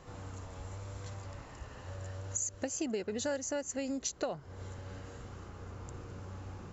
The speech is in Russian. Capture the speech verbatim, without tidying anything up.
спасибо я побежала рисовать свое ничто